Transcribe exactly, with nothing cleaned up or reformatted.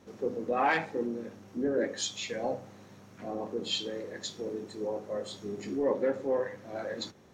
the purple dye from the Murex shell, uh, which they exported to all parts of the ancient world. Therefore, uh, as